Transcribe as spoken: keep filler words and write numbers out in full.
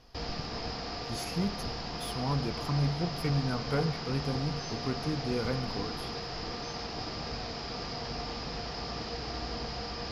The Sleet sont un des premiers groupes féminins punk britanniques aux côtés des Raincoats.